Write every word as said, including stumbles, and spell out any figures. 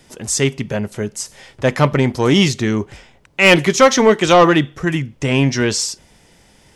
and safety benefits that company employees do. And construction work is already pretty dangerous